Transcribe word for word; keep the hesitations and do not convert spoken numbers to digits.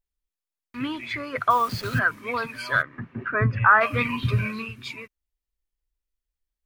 Dmitry also had one son, Prince Ivan Dmitriyevich.